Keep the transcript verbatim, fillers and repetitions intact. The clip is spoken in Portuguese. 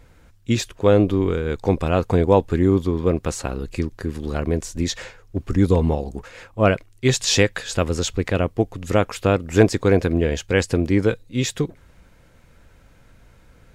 Isto quando uh, comparado com o igual período do ano passado, aquilo que vulgarmente se diz o período homólogo. Ora, este cheque, estavas a explicar há pouco, deverá custar duzentos e quarenta milhões. Para esta medida, isto